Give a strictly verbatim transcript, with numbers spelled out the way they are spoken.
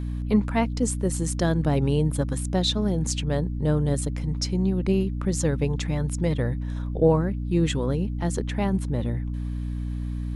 In practice, this is done by means of a special instrument known as a continuity-preserving transmitter, or usually as a transmitter.